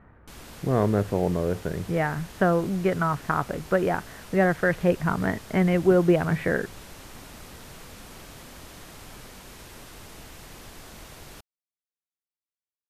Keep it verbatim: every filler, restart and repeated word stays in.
Well, and that's a whole nother thing. Yeah, so getting off topic. But yeah, we got our first hate comment, and it will be on a shirt.